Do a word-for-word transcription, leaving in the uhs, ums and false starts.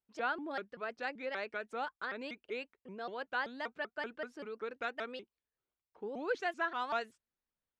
ज्या महत्त्वाच्या गिरायकाचो आनीक एक नवो ताल्ले प्रकल्प सुरू करतात आमी. खुश आसा हांव आज.